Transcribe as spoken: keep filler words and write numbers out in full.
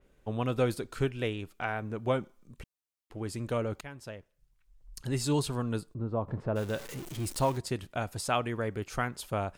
and one of those that could leave and that won't play is N'Golo Kante. And this is also from Nazar Kinsella that he's targeted uh, for Saudi Arabia transfer